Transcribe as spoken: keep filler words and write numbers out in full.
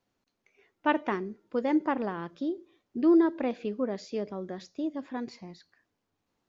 Per tant, podem parlar aquí d'una prefiguració del destí de Francesc.